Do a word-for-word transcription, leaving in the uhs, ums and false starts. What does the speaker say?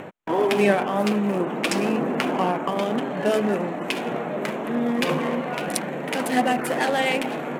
We are on the move. We are on the move. Mm-hmm. About to head back to L A.